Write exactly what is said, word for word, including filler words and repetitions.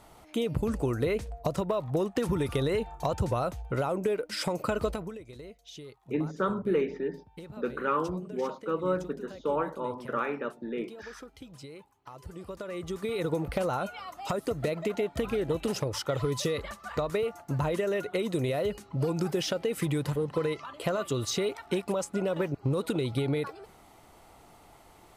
কে ভুল করলে অথবা বলতে ভুলে গেলে অথবা রাউন্ডের সংখ্যার কথা ভুলে গেলে সে In some places the ground was covered with the salt of dried up lakes. অবশ্য ঠিক যে আধুনিকতার এই যুগে এরকম খেলা হয়তো ব্যাকডেটেড থেকে নতুন সংস্কার হয়েছে, তবে ভাইরালের এই দুনিয়ায় বন্ধুদের সাথে ভিডিও ধারণ করে খেলা চলছে এক মাসলি নামের নতুন এই গেমের।